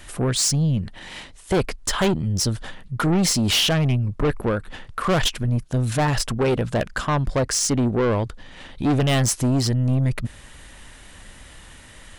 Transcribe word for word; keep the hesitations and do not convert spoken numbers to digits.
foreseen. Thick titans of greasy, shining brickwork crushed beneath the vast weight of that complex city world, even as these anemic